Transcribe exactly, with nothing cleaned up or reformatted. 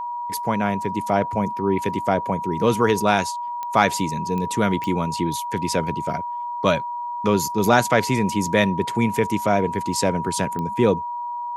point nine, fifty-five point three, fifty-five point three. Those were his last five seasons. In the two M V P ones, he was fifty-seven, fifty-five. But those those last five seasons, he's been between fifty-five and fifty-seven percent from the field.